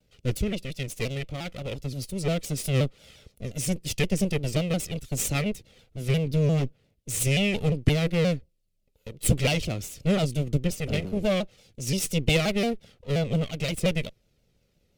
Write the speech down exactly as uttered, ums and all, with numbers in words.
Natürlich durch den Stanley Park, aber auch das, was du sagst, ist so, es sind, Städte sind ja besonders interessant, wenn du See und Berge zugleich hast. Ne? Also du, du bist in Vancouver, siehst die Berge äh, und gleichzeitig